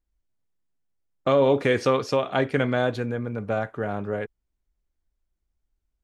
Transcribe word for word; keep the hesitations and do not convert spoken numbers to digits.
Oh, okay. So so I can imagine them in the background, right?